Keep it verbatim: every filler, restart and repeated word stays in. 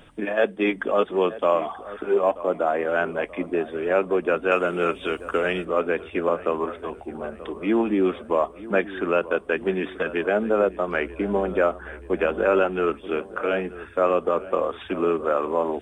Ugye eddig az volt a fő akadálya ennek idézőjelben, hogy az ellenőrző könyv az egy hivatalos dokumentum. Júliusban megszületett egy miniszteri rendelet, amely kimondja, hogy az ellenőrző könyv feladata a szülővel való